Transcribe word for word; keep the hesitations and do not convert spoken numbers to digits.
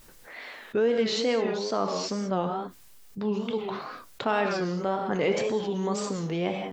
Böyle şey olsa aslında buzluk tarzında hani et bozulmasın diye